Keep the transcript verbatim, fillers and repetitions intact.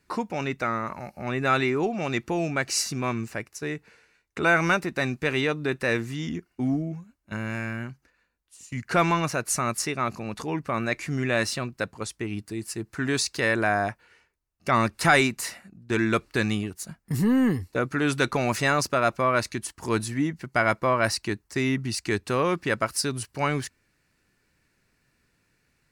coupe, on est, en, on est dans les hauts, mais on n'est pas au maximum. Fait que, tu sais, clairement, tu es à une période de ta vie où euh, tu commences à te sentir en contrôle puis en accumulation de ta prospérité, tu sais, plus qu'à la, qu'en quête de l'obtenir. Mm-hmm. Tu as plus de confiance par rapport à ce que tu produis, puis par rapport à ce que tu es, puis ce que tu as, puis à partir du point où